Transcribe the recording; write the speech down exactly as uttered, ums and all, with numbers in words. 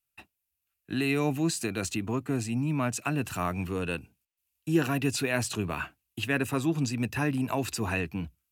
Leo wusste, dass die Brücke sie niemals alle tragen würde. »Ihr reitet zuerst rüber. Ich werde versuchen, sie mit Taldin aufzuhalten.